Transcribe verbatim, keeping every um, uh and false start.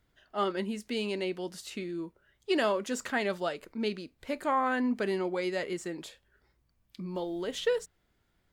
Um, and he's being enabled to, you know, just kind of like maybe pick on, but in a way that isn't malicious.